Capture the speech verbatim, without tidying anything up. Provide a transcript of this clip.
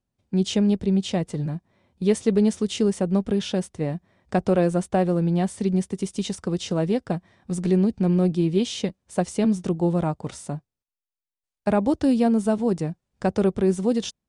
Ничем не примечательно, если бы не случилось одно происшествие, которое заставило меня, среднестатистического человека, взглянуть на многие вещи совсем с другого ракурса. Работаю я на заводе, который производит